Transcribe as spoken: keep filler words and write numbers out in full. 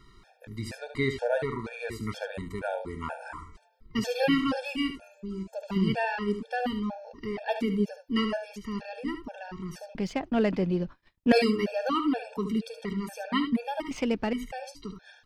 diciendo que Soraya Rodríguez no se había enterado de nada. La señora Rodríguez, mi compañera diputada, no eh, ha entendido nada de esta realidad, por la razón que sea, no la ha entendido. No hay un mediador, no hay un conflicto internacional, no hay nada que se le parezca a esto.